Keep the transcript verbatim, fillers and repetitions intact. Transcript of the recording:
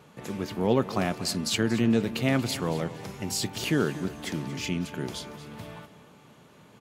with roller clamp was inserted into the canvas roller and secured with two machine screws.